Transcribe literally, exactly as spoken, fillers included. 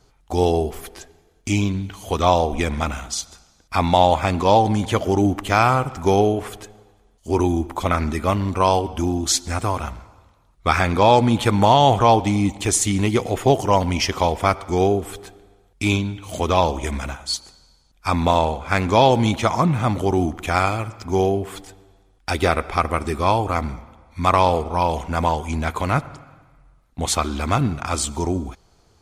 گفت این خدای من است. اما هنگامی که غروب کرد گفت غروب کنندگان را دوست ندارم. و هنگامی که ماه را دید که سینه افق را می شکافد گفت این خدای من است. اما هنگامی که آن هم غروب کرد گفت اگر پروردگارم مرا راهنمایی نکند مسلماً از گروه